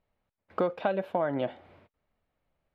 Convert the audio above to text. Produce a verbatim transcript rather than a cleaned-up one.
Go California.